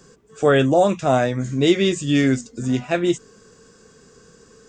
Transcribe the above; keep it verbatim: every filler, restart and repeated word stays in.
For a long time, navies used the heavy